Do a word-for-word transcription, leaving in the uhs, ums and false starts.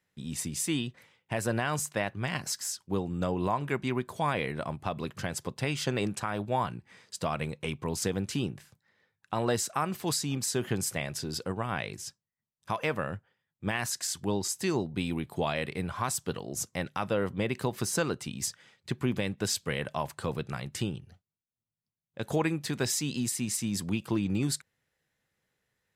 The E C C has announced that masks will no longer be required on public transportation in Taiwan starting April seventeenth, unless unforeseen circumstances arise. However, masks will still be required in hospitals and other medical facilities to prevent the spread of COVID nineteen. According to the C E C C's weekly news